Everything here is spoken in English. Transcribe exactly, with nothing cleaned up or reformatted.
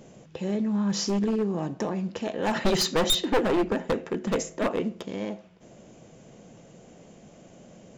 Can !wah! silly what dog and cat lah you special lah you go and hybridise dog and cat